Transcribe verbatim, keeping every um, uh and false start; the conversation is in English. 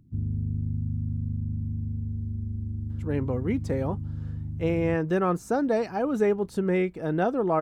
Rainbow Retail. And then on Sunday, I was able to make another large